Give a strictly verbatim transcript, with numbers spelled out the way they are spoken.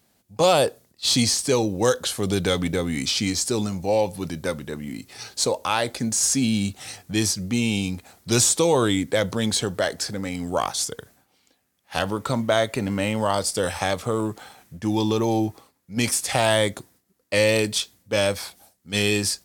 but she still works for the W W E. She is still involved with the W W E. So I can see this being the story that brings her back to the main roster. Have her come back in the main roster, have her do a little mixed tag, Edge, Beth, Miz,